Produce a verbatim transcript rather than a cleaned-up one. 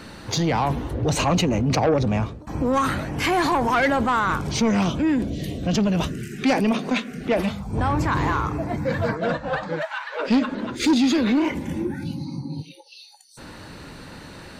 只要我藏起来，你找我怎么样？哇，太好玩了吧？是不是啊？嗯，那这么的吧，闭眼睛吧，快闭眼睛。当啥呀？哎，飞机帅哥。